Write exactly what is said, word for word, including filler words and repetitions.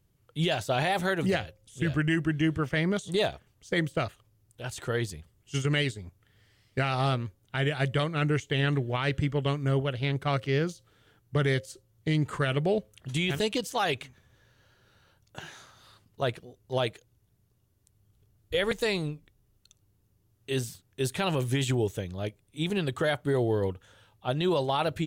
Yes, I have heard of yeah. that. Super yeah. duper duper famous. Yeah. Same stuff. That's crazy. Which is amazing. Yeah. Um, I, I don't understand why people don't know what Hancock is, but it's incredible. Do you and, think it's like, like, like everything is, is kind of a visual thing. Like even in the craft beer world, I knew a lot of people